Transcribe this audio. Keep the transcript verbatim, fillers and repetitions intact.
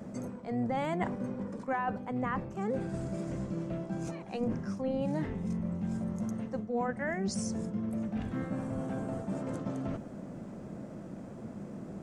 And then grab a napkin and clean the borders.